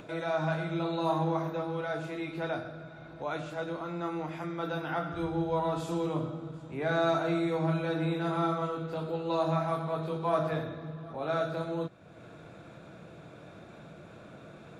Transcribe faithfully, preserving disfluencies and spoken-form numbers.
لا إله إلا الله وحده لا شريك له وأشهد أن محمدًا عبده ورسوله يا أيها الذين آمنوا اتقوا الله حق تقاته ولا تموتن